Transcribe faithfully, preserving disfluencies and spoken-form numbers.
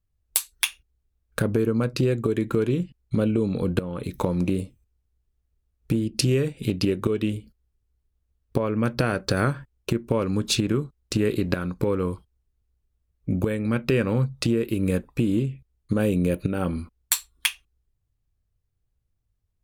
Kabedo ma tye godi godi ma lum odongo i komgi. Pii tye i dye godi. Pol matar tar ki pol mucidu tye i dan polo. Gweng matino tye i nget pii ma i nget nam.